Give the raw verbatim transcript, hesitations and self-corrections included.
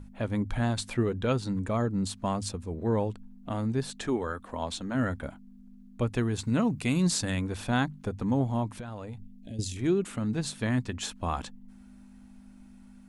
having passed through a dozen garden spots of the world on this tour across America. But there is no gainsaying the fact that the Mohawk Valley, as viewed from this vantage spot,